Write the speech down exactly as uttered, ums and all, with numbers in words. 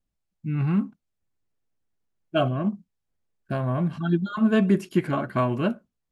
Hı hı. Tamam. Tamam. Hayvan ve bitki ka kaldı.